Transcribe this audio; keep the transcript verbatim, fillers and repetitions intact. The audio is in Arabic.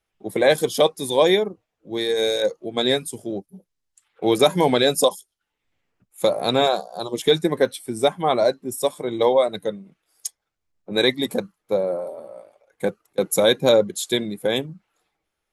وفي الاخر شط صغير و... ومليان صخور، وزحمه ومليان صخر. فانا انا مشكلتي ما كانتش في الزحمه على قد الصخر، اللي هو انا كان انا رجلي كانت آه، كانت كانت ساعتها بتشتمني، فاهم؟